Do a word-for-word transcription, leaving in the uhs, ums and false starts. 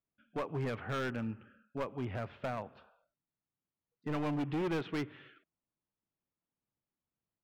what we have heard and what we have felt. You know, when we do this, we